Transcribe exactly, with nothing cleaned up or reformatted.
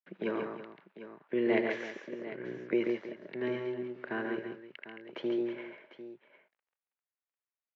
your relax with me, calling tea.